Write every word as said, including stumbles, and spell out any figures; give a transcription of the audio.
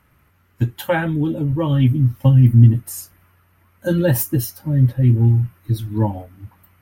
The tram will arrive in five minutes, unless this timetable is wrong.